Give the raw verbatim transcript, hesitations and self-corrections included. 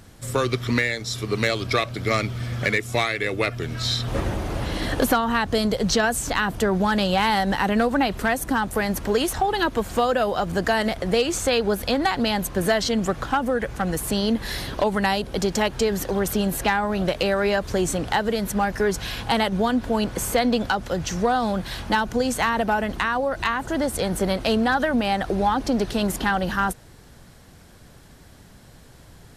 Further commands for the male to drop the gun, and they fire their weapons. This all happened just after one A M At an overnight press conference. Police holding up a photo of the gun they say was in that man's possession, recovered from the scene. Overnight, detectives were seen scouring the area, placing evidence markers, and at one point sending up a drone. Now, police add about an hour after this incident, another man walked into Kings County Hospital.